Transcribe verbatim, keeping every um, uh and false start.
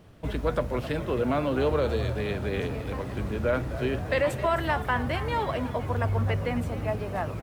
Un cincuenta por ciento de mano de obra de, de, de, de actividad, sí. ¿Pero es por la pandemia o, en, o por la competencia que ha llegado?